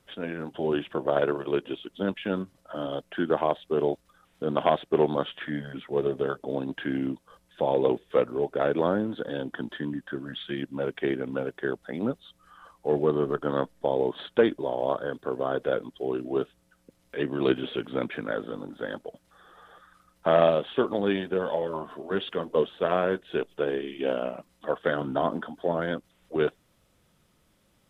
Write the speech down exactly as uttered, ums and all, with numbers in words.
vaccinated employees provide a religious exemption uh, to the hospital, then the hospital must choose whether they're going to follow federal guidelines and continue to receive Medicaid and Medicare payments, or whether they're going to follow state law and provide that employee with a religious exemption as an example. Uh, certainly there are risks on both sides if they uh, are found not in compliance with